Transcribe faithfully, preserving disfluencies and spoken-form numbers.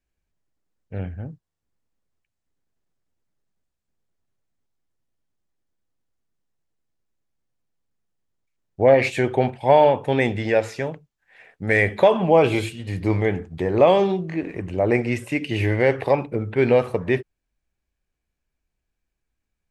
Mhm. Ouais, je te comprends ton indignation, mais comme moi, je suis du domaine des langues et de la linguistique, je vais prendre un peu notre